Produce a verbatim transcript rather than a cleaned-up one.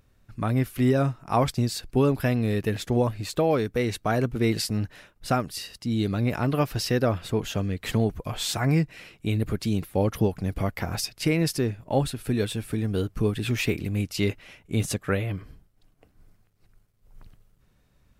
Mange flere afsnit, både omkring øh, den store historie bag spejderbevægelsen, samt de mange andre facetter, såsom øh, knop og sange, inde på din foretrukne podcast tjeneste, og selvfølgelig også følge med på det sociale medie Instagram.